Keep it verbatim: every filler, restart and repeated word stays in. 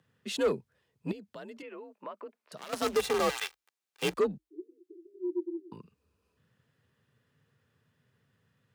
విష్ణు, నీ పనితీరు మాకు చాలా సంతోషంగా ఉంది. నీకు